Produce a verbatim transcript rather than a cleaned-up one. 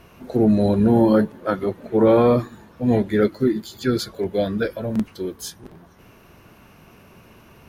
gukura umuntu agakura bamubwira ko iki cyose ku Rwanda ari umututsi.